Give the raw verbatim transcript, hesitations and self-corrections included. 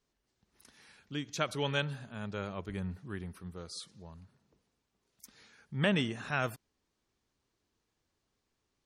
Luke chapter one then, and uh, I'll begin reading from verse one. Many have